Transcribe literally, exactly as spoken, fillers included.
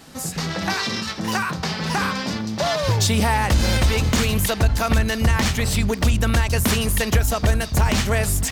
She had big dreams of becoming an actress. She would read the magazines and dress up in a tight dress.